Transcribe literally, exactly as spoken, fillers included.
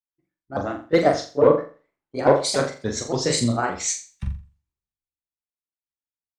war Sankt Petersburg die Hauptstadt des Russischen Reichs.